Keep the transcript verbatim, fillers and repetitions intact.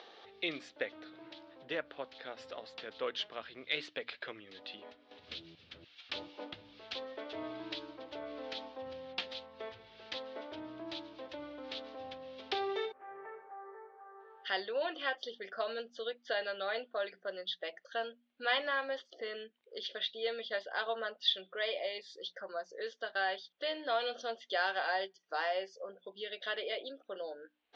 In Spektrum, der Podcast aus der deutschsprachigen A-Spec-Community. Hallo und herzlich willkommen zurück zu einer neuen Folge von den Spektren. Mein Name ist Finn, ich verstehe mich als aromantisch und Grey Ace, ich komme aus Österreich, bin neunundzwanzig Jahre alt, weiß und probiere gerade eher Ihm-Pronomen.